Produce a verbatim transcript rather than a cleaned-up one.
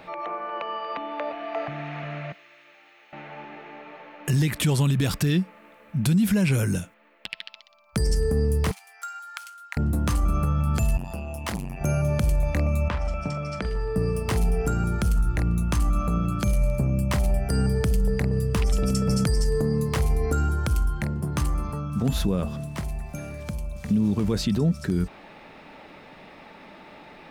Lectures en liberté, Denis Flageol. Bonsoir. Nous revoici donc